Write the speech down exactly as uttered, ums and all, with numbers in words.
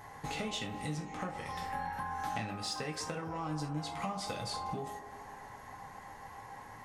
Communication isn't perfect, and the mistakes that arise in this process will